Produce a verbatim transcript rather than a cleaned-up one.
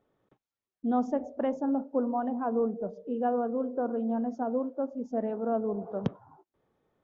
No se expresan los pulmones adultos, hígado adulto, riñones adultos y cerebro adulto.